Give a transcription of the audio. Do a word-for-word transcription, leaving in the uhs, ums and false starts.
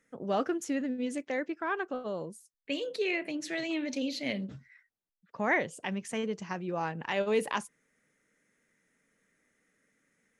Welcome to the Music Therapy Chronicles. Thank you. Thanks for the invitation. Of course. I'm excited to have you on. I always ask